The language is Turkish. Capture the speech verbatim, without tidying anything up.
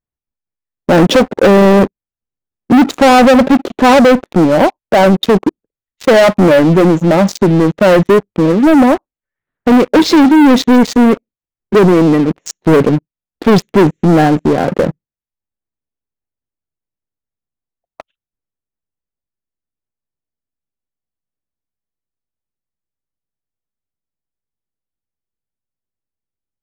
Yani çok e, mutfağa bana pek hitap etmiyor. Ben çok şey yapmıyorum, deniz mahsulleri tercih etmiyorum ama hani o şehrin yaşayışını deneyimlemek istiyorum. Turist gezisinden ziyade.